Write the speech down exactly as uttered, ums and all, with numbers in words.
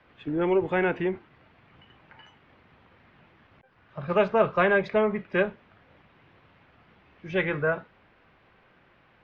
Şimdi ben bunu bir kaynatayım. Arkadaşlar kaynak işlemi bitti. Şu şekilde